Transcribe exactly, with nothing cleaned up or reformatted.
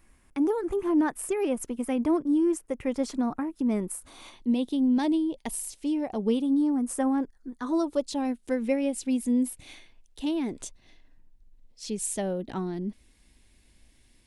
And don't think I'm not serious because I don't use the traditional arguments. Making money, a sphere awaiting you, and so on, all of which are, for various reasons, can't. She sewed on.